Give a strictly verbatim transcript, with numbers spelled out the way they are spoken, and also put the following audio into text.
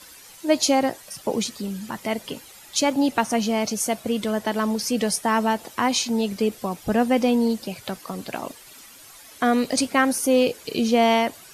Večer s použitím baterky. Černí pasažéři se prý do letadla musí dostávat až někdy po provedení těchto kontrol. Um, říkám si, že